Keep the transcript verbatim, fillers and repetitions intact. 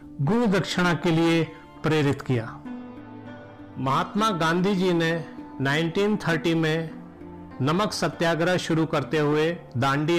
गुरु दक्षिणा के लिए प्रेरित किया। महात्मा गांधी जी ने उन्नीस सौ तीस में नमक सत्याग्रह शुरू करते हुए दांडी